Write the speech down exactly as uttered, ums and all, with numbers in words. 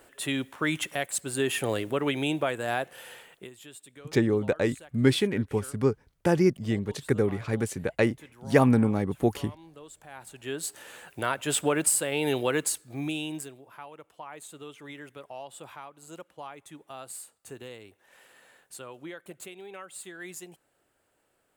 to preach expositionally. What do we mean by that? Is just to go Chayolda ai Mission Impossible tariet yengba chakadawri haibasida ai yamna nungaiba pokhi. Those passages, not just what it's saying and what it means and how it applies to those readers, but also how does it apply to us today. So we are continuing our series in